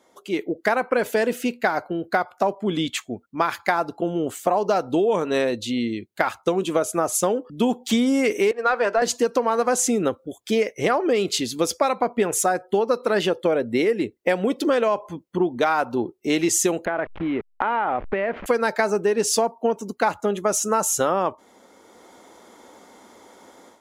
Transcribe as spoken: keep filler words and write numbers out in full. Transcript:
Porque o cara prefere ficar com o capital político marcado como um fraudador, né, de cartão de vacinação do que ele, na verdade, ter tomado a vacina. Porque, realmente, se você parar para pensar toda a trajetória dele, é muito melhor pro gado ele ser um cara que, ah, a P F foi na casa dele só por conta do cartão de vacinação.